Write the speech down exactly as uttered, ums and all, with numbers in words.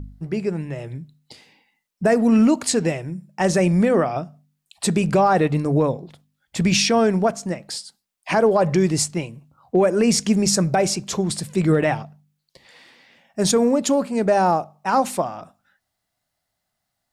bigger than them, they will look to them as a mirror to be guided in the world, to be shown what's next. How do I do this thing? Or at least give me some basic tools to figure it out. And so when we're talking about alpha,